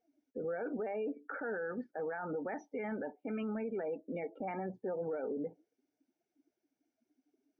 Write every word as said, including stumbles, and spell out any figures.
The roadway curves around the west end of Hemingway Lake near Cannonsville Road.